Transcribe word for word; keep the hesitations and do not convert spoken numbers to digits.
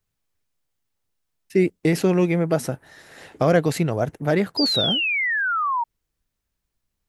Sí, eso es lo que me pasa. Ahora cocino var- varias cosas.